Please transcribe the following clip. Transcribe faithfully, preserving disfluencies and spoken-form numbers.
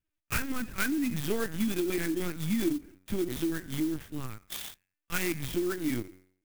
I'm, not, I'm going to exhort you the way I want you to exhort your flocks. I exhort you